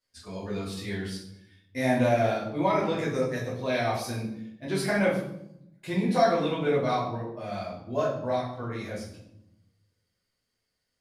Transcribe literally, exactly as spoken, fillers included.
Let's go over those tiers. And uh, we want to look at the at the playoffs and and just kind of can you talk a little bit about uh, what Brock Purdy has